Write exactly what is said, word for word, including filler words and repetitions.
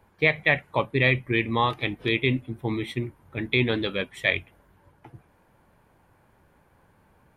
Check that copyright, trademark, and patent information contained on the website.